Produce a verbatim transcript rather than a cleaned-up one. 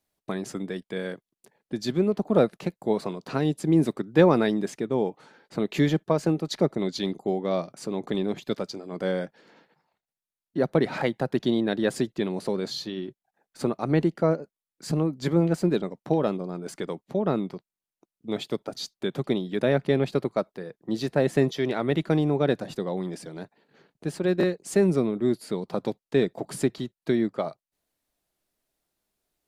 場に住んでいて、で、自分のところは結構その単一民族ではないんですけど、そのきゅうじゅっパーセント近くの人口がその国の人たちなので、やっぱり排他的になりやすいっていうのもそうですし、そのアメリカ、その自分が住んでるのがポーランドなんですけど、ポーランドの人たちって特にユダヤ系の人とかって二次大戦中にアメリカに逃れた人が多いんですよね。で、それで先祖のルーツをたどって国籍というか